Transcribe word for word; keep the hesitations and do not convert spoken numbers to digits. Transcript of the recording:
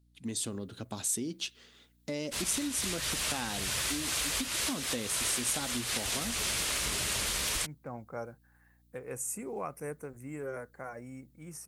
mencionou do capacete. É, e se eles se machucarem, o, o que, que acontece? Você sabe informar? Então, cara, é, se o atleta vir a cair e se